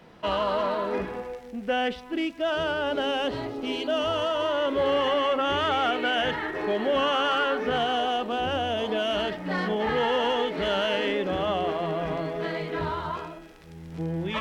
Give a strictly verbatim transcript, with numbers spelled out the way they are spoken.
Das tricanas enamoradas como as abelhas no roseirão.